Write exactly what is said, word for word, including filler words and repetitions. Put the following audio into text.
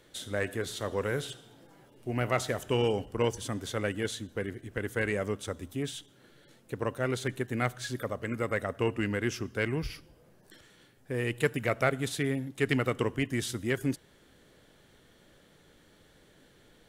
στις λαϊκές αγορές, που με βάση αυτό προώθησαν τις αλλαγές η περιφέρεια εδώ της Αττικής και προκάλεσε και την αύξηση κατά πενήντα τοις εκατό του ημερήσιου τέλους και την κατάργηση και τη μετατροπή της διεύθυνσης